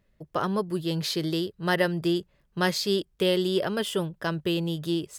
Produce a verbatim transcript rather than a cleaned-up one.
ꯑꯃꯕꯨ ꯌꯦꯡꯁꯤꯜꯂꯤ, ꯃꯔꯝꯗꯤ ꯃꯁꯤ ꯇꯦꯂꯤ ꯑꯃꯁꯨꯡ ꯀꯝꯄꯦꯅꯤꯒꯤ